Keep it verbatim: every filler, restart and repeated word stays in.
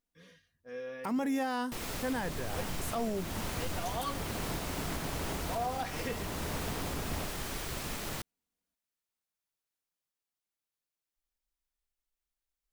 Amarya tana da tsawo.